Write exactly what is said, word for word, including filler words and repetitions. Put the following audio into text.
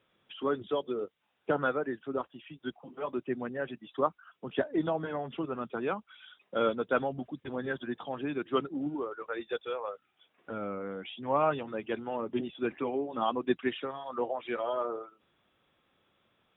soit une sorte de carnaval et de feux d'artifice, de couleurs, de témoignages et d'histoires. Donc il y a énormément de choses à l'intérieur, euh, notamment beaucoup de témoignages de l'étranger, de John Woo, euh, le réalisateur euh, chinois. Il y en a également euh, Benicio del Toro, on a Arnaud Desplechin, Laurent Gérard, euh,